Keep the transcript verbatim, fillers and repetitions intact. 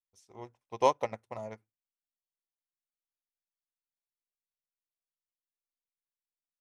بس قُل، كنت متوقع إنك تكون عارفها.